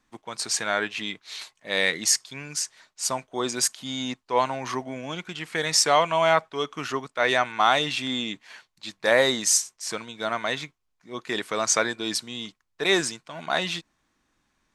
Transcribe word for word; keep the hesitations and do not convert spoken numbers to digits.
quanto seu cenário de é, skins, são coisas que tornam o jogo único e diferencial. Não é à toa que o jogo está aí há mais de, de dez, se eu não me engano, há mais de... O que? Ele foi lançado em dois mil e treze, então mais de